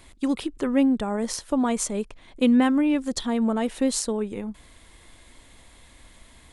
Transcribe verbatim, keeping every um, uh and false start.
You will keep the ring, Doris, for my sake, in memory of the time when I first saw you.